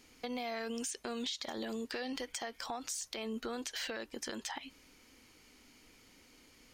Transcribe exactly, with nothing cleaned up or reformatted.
Ernährungsumstellung gründete Kotz den Bund für Gesundheit.